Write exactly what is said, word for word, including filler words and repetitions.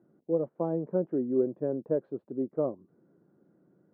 What a fine country you intend Texas to become.